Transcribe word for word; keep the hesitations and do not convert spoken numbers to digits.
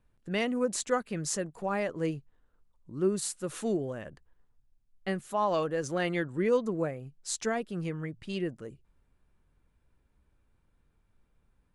The man who had struck him said quietly, "Loose the fool, Ed," and followed as Lanyard reeled away, striking him repeatedly.